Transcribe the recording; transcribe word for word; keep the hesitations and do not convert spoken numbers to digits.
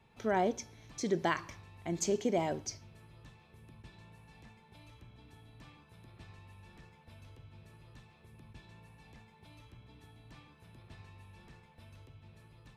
pry it to the back and take it out.